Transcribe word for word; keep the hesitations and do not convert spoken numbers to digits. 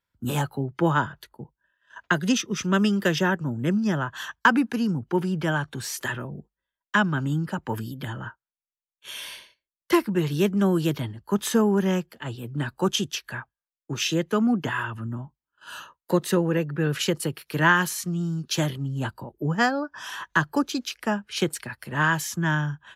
nějakou pohádku. A když už maminka žádnou neměla, aby prý mu povídala tu starou. A maminka povídala. Tak byl jednou jeden kocourek a jedna kočička. Už je tomu dávno. Kocourek byl všecek krásný, černý jako uhel a kočička všecka krásná,